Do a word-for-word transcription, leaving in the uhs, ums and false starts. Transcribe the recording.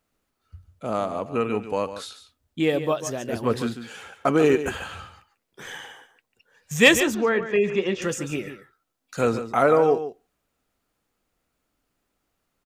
Uh, I'm gonna go Bucks. Yeah, yeah Bucks, Bucks got that as much as I mean. This, this is where things get interesting here. Because I don't.